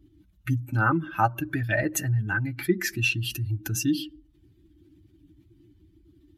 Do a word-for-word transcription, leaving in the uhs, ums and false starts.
Vietnam hatte bereits eine lange Kriegsgeschichte hinter sich.